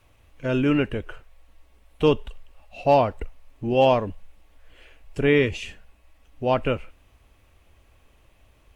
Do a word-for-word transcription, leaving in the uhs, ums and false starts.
a lunatic. Tut, hot, warm. Tresh, water.